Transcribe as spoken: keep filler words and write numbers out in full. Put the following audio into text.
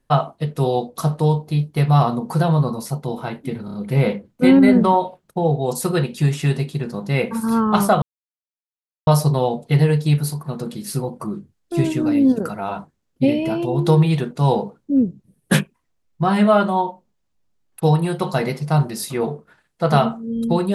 あ、えっと、果糖って言って、まあ、あの、果物の砂糖入っているので、う天然ん。の糖をすぐに吸収できるので、あ朝あ。はそのエネルギー不足の時、すごくう吸収がいいん。から入れて、あと、オートええミールと、うん。前はあの、豆乳とか入れてたんですよ。ただ、豆ええ乳